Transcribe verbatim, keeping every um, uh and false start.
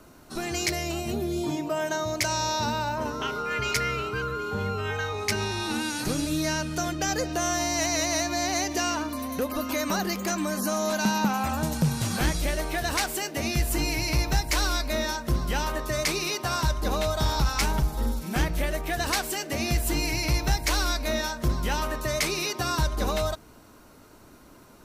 अपनी नहीं बनाउंदा अपनी नहीं बनाउंदा दुनिया तो डरदा ए वे जा डुब के मर कमजोरा मैं खिड़ खिड़ हसदी सी वे खा गया याद तेरी दा चोरा मैं खिड़ खिड़ हसदी सी वे खा गया याद तेरी दा चोरा।